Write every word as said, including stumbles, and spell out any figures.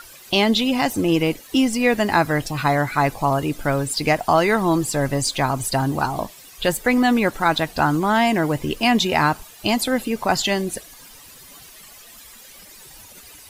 Angie has made it easier than ever to hire high-quality pros to get all your home service jobs done well. Just bring them your project online or with the Angie app, answer a few questions,